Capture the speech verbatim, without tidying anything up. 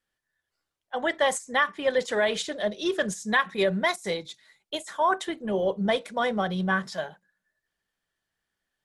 And with their snappy alliteration and even snappier message, it's hard to ignore Make My Money Matter.